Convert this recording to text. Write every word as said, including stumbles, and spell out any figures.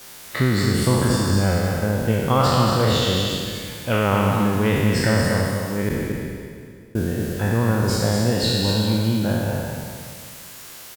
Cruise focuses now, I think, asking questions around where things come from. Where I don't understand this. What do you mean by that?